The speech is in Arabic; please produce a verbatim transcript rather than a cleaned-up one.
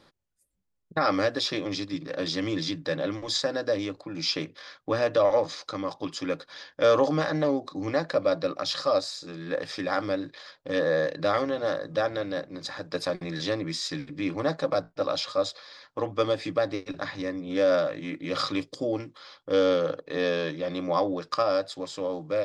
نعم، هذا شيء جديد جميل جدا. المساندة هي كل شيء، وهذا عرف كما قلت لك. آه، رغم أنه هناك بعض الأشخاص في العمل. آه، دعونا دعنا نتحدث عن الجانب السلبي. هناك بعض الأشخاص ربما في بعض الأحيان ي- يخلقون آه، آه، يعني معوقات وصعوبات